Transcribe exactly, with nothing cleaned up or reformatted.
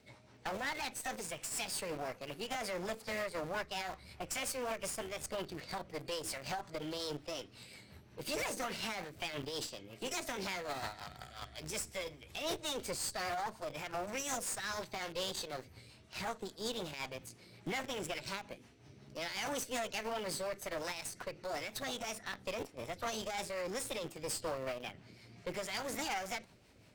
A lot of that stuff is accessory work, and if you guys are lifters or work out, accessory work is something that's going to help the base or help the main thing. If you guys don't have a foundation, if you guys don't have a, just a, anything to start off with, have a real solid foundation of healthy eating habits, nothing's going to happen. You know, I always feel like everyone resorts to the last quick bullet. That's why you guys opted into this. That's why you guys are listening to this story right now. Because I was there. I was at